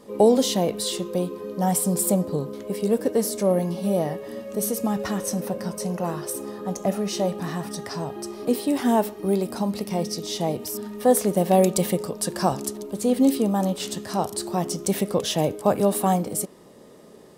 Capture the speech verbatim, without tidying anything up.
All the shapes should be nice and simple. If you look at this drawing here, this is my pattern for cutting glass, and every shape I have to cut. If you have really complicated shapes, firstly they're very difficult to cut, but even if you manage to cut quite a difficult shape, what you'll find is